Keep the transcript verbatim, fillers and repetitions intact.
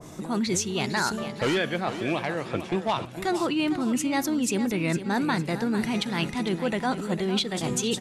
况是其言呢。小月别看红了，还是很听话的。看过岳云鹏参加综艺节目的人，满满的都能看出来他对郭德纲和德云社的感激。